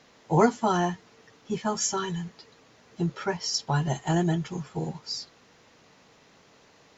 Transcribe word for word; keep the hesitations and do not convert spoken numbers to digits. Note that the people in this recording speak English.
or a fire, he fell silent, impressed by their elemental force.